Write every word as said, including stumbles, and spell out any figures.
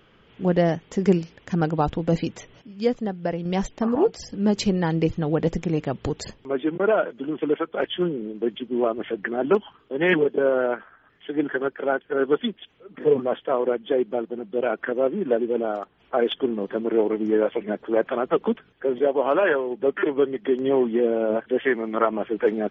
ወደ ትግል ከመግባቱ በፊት የት ነበር የሚያስተምሩት? መቼና እንዴት ነው ወደ ትግል የገቡት? መጀመሪያ ድሉን ስለሰጣችሁኝ በእጅጉ አመሰግናለሁ። እኔ ወደ ትግል ከመቀላቀል በፊት ላስታ አውራጃ ይባል በነበረ አካባቢ ላሊበላ ሃይስኩል ነው ተምሬው ረብዬ ያሰኛ ክፍል ያጠናቀቅኩት። ከዚያ በኋላ ያው በቅርብ በሚገኘው የደሴ መምህራን ማሰልጠኛ